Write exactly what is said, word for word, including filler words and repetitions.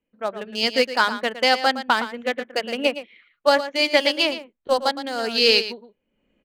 Problem नहीं है, तो एक काम करते हैं, अपन पांच दिन का ट्रिप कर लेंगे। फर्स्ट डे चलेंगे तो अपन ये